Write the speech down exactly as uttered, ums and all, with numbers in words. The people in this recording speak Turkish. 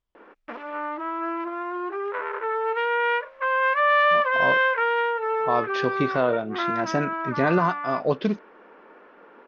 A- Abi çok iyi karar vermişsin ya. Sen genelde ha- o tür